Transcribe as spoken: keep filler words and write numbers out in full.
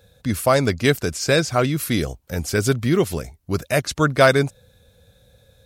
You find the gift that says how you feel and says it beautifully with expert guidance.